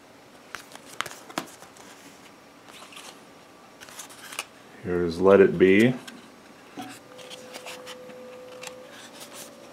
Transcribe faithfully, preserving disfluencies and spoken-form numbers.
Here's Let It Be.